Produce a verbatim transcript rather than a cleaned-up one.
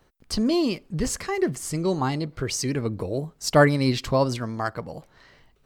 To me, this kind of single-minded pursuit of a goal starting at age twelve is remarkable.